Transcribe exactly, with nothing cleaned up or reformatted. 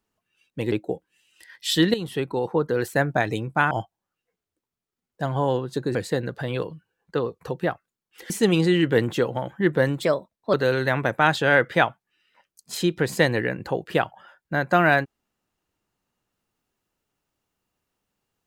每个水果，时令水果获得了三百零八哦，然后这个 百分之百 的朋友都有投票。第四名是日本酒哦，日本酒获得了两百八十二票， 百分之七 的人投票。那当然